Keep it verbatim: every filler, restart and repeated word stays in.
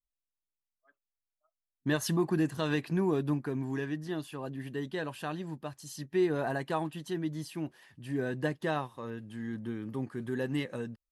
Merci beaucoup d'être avec nous. Euh, Donc, comme vous l'avez dit, hein, sur Radio Judaïka. Alors, Charlie, vous participez euh, à la quarante-huitième édition du euh, Dakar euh, du, de, donc, de l'année euh,